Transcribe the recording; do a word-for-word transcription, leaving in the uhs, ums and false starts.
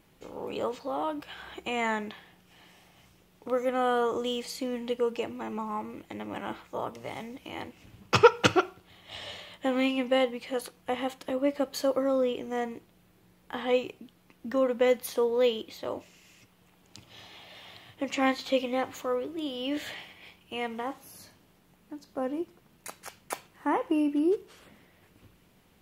real vlog, and we're gonna leave soon to go get my mom, and I'm gonna vlog then. And I'm laying in bed because I have to, I wake up so early and then I go to bed so late, so I'm trying to take a nap before we leave. And that's that's Buddy. Hi, baby.